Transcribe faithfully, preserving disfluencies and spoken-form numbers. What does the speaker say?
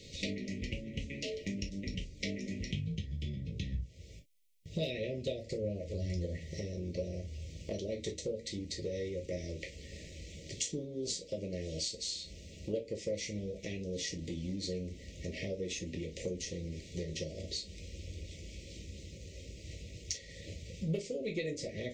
Hi, I'm Doctor Ralph Langer, and uh, I'd like to talk to you today about the tools of analysis, what professional analysts should be using, and how they should be approaching their jobs. Before we get into